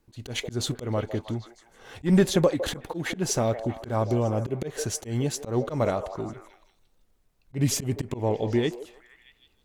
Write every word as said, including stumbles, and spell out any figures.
Ty tašky ze supermarketu. Jindy třeba i křepkou šedesátku, která byla na drbech se stejně starou kamarádkou. Když si vytipoval oběť,